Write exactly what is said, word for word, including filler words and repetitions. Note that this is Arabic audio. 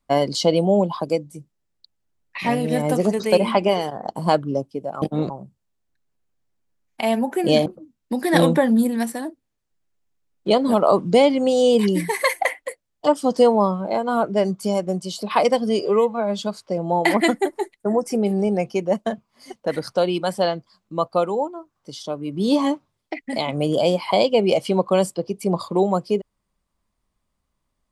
الشاليمو والحاجات دي. حاجة يعني غير عايزاك تختاري تقليدية. حاجة هبلة كده او أو- آه ممكن. يعني. ممكن اقول مم. برميل مثلا. يا نهار أب- برميل. يا فاطمة يا نهار، ده انت ده انت مش تلحقي تاخدي ربع شفطة يا ماما. تموتي مننا كده. طب اختاري مثلا مكرونة تشربي بيها، اعملي اي حاجة، بيبقى في مكرونة سباكيتي مخرومة كده.